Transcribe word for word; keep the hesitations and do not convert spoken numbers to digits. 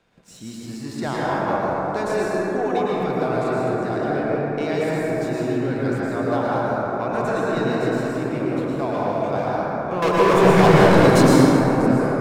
其实是下滑的，但是获利部分当然是增加，因为 A I 伺服器的利润还是比较大的。好，那这里面呢，其实今天有提到哦，呃，这个